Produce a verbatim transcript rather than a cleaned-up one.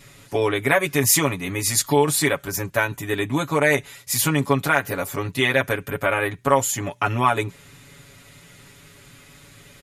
Dopo le gravi tensioni dei mesi scorsi, i rappresentanti delle due Coree si sono incontrati alla frontiera per preparare il prossimo annuale incontro